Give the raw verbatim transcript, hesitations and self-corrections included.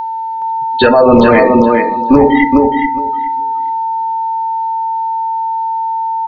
llamado Noé. No, no, no.